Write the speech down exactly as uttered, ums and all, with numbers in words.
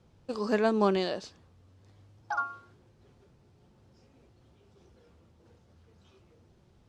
Hay que coger las monedas.